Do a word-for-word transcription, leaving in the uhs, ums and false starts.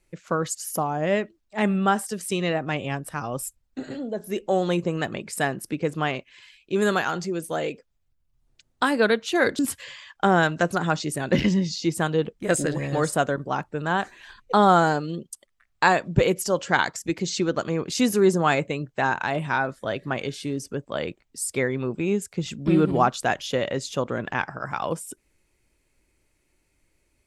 first saw it, I must have seen it at my aunt's house. That's the only thing that makes sense, because my, even though my auntie was like, I go to church. Um, that's not how she sounded. She sounded yes, it way is. more Southern Black than that. Um, I, but it still tracks, because she would let me, she's the reason why I think that I have like my issues with like scary movies, because we mm-hmm. would watch that shit as children at her house.